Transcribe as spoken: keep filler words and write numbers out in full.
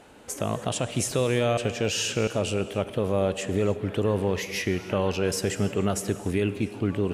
Ta nasza historia przecież każe traktować wielokulturowość, to, że jesteśmy tu na styku wielkich kultur.